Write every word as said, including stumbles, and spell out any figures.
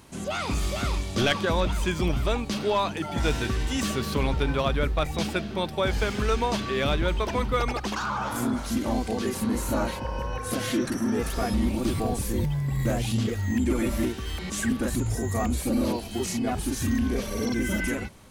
La Carotte, saison vingt-trois, épisode dix sur l'antenne de Radio Alpa cent sept virgule trois F M Le Mans et radio alpa point com. Vous qui entendez ce message, sachez que vous n'êtes pas libre de penser, d'agir ni de rêver. Suite à ce programme sonore, vos synapses se libéreront des interdits.